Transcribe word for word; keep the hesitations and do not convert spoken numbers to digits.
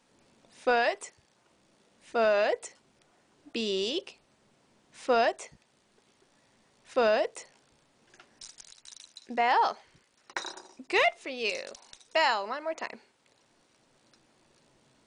foot, foot, big, foot, foot, bell. Good for you. Bell, one more time.